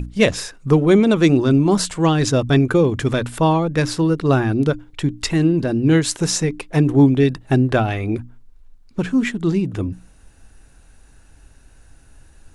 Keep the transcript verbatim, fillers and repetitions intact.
Yes, the women of England must rise up and go to that far desolate land to tend and nurse the sick and wounded and dying. But who should lead them?